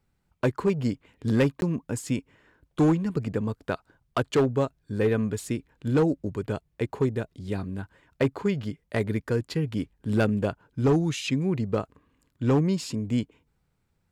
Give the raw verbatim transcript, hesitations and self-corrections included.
ꯑꯩꯈꯣꯏꯒꯤ ꯂꯩꯇꯨꯝ ꯑꯁꯤ ꯇꯣꯏꯅꯕꯒꯤꯗꯃꯛꯇ ꯑꯆꯧꯕ ꯂꯩꯔꯝꯕꯁꯤ ꯂꯧ ꯎꯕꯗ ꯑꯩꯈꯣꯏꯗ ꯌꯥꯝꯅ ꯑꯩꯈꯣꯏꯒꯤ ꯑꯦꯒ꯭ꯔꯤꯀꯜꯆꯔꯒꯤ ꯂꯝꯗ ꯂꯧꯎ ꯁꯤꯡꯎꯔꯤꯕ ꯂꯧꯃꯤꯁꯤꯡꯗꯤ